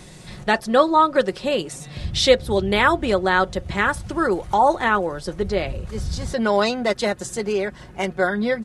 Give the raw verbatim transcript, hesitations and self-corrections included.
That's no longer the case. Ships will now be allowed to pass through all hours of the day. It's just annoying that you have to sit here and burn your